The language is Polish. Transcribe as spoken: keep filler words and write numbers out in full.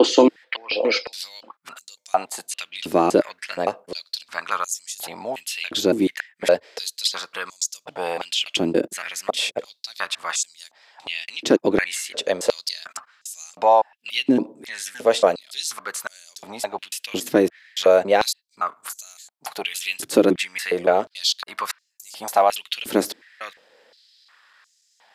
są już dwa odtlenego węgla razem się z nim mówiąc, także myślę, to jest też dobry moment, żeby zaraz odtawiać właśnie jak nie niczego ograniczyć emisję C O dwa, bo jednym z właśnie obecnego budownictwa jest, że miasto, w których jest więcej coraz ludzi mieszka i powstaje stała struktura infrastruktury.